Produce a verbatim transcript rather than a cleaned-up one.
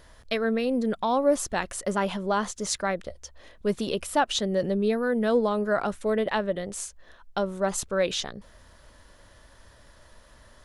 It remained in all respects as I have last described it, with the exception that the mirror no longer afforded evidence of respiration.